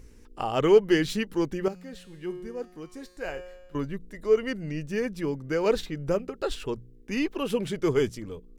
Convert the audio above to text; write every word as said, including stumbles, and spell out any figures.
আরও বেশি প্রতিভাকে সুযোগ দেওয়ার প্রচেষ্টায় প্রযুক্তি কর্মীর নিজে যোগ দেওয়ার সিদ্ধান্তটা সত্যিই প্রশংসিত হয়েছিল।